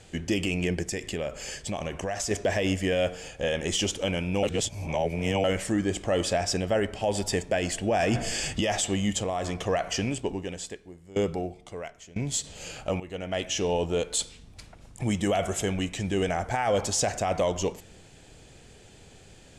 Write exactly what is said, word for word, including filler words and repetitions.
digging in particular. It's not an aggressive behaviour, um, it's just an annoying, just going through this process in a very positive based way. Yes, we're utilising corrections, but we're going to stick with verbal corrections, and we're going to make sure that we do everything we can do in our power to set our dogs up